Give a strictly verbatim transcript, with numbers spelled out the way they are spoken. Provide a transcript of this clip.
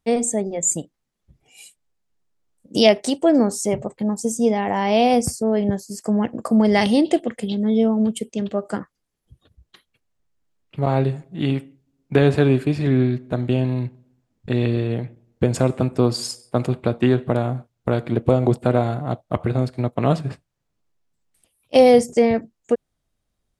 esa y así. Y aquí pues no sé, porque no sé si dará eso y no sé es cómo, cómo es la gente, porque yo no llevo mucho tiempo acá. Vale, y debe ser difícil también eh, pensar tantos, tantos platillos para, para que le puedan gustar a, a- a personas que no conoces. Este,